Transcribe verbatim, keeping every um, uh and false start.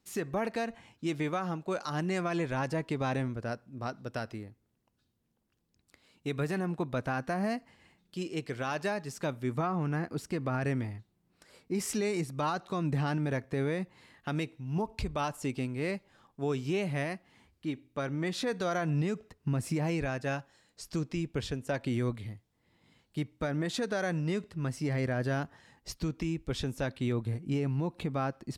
इससे बढ़कर ये विवाह हमको आने वाले राजा के बारे में बता बात बताती है। ये भजन हमको बताता है कि एक राजा जिसका विवाह होना है उसके बारे में है। इसलिए इस बात को हम ध्यान में रखते हुए हम एक मुख्य बात सीखेंगे, वो ये है कि परमेश्वर द्वारा नियुक्त मसीहाई राजा स्तुति प्रशंसा के योग्य हैं। कि परमेश्वर द्वारा नियुक्त मसीहाई राजा स्तुति प्रशंसा के योग्य है। ये मुख्य बात इस